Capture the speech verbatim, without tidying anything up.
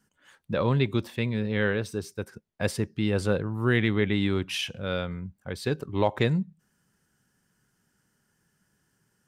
The only good thing here is this, that S A P has a really, really huge, um, how is it, lock-in.